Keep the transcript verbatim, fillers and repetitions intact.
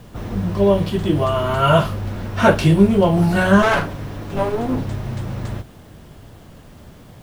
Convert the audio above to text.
มึงก็ลองคิดดิวะหัดคิดมึงดิวะมึงนะเรา